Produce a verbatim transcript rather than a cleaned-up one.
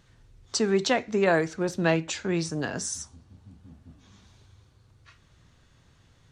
To reject the oath was made treasonous.